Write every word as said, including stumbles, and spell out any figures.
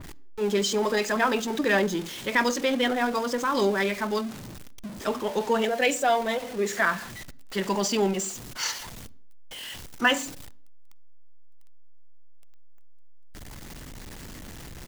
que eles tinham uma conexão realmente muito grande. E acabou se perdendo, real, igual você falou. Aí acabou ocorrendo a traição, né, do Scar. Porque ele ficou com ciúmes. Mas...